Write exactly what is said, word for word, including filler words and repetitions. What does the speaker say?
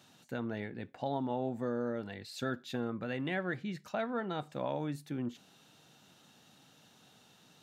them. They they pull him over and they search him, but they never. He's clever enough to always to ensure